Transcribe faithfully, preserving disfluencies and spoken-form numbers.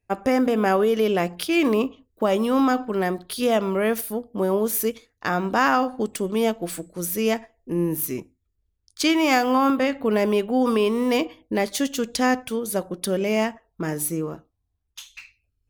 mapembe mawili, lakini kwa nyuma kuna mkia mrefu mweusi ambao hutumia kufukuzia nzi. Chini ya ng'ombe kuna miguu minne na chuchu tatu za kutolea maziwa.